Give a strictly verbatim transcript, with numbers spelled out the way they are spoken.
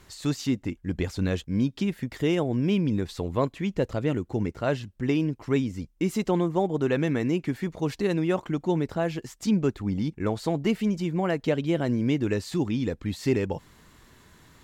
Société. Le personnage Mickey fut créé en mai mille neuf cent vingt-huit à travers le court-métrage Plane Crazy. Et c'est en novembre de la même année que fut projeté à New York le court-métrage Steamboat Willie, lançant définitivement la carrière animée de la souris la plus célèbre.